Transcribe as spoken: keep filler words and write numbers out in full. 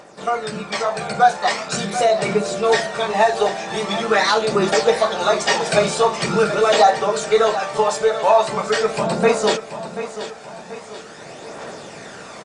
Currently, you already rest that. See, you said niggas know kind of heads up. Leaving you in alleyways, look at fucking legs, take his face up. You wouldn't feel like that, dog. Skid up, four spit balls, my finger fucking face up.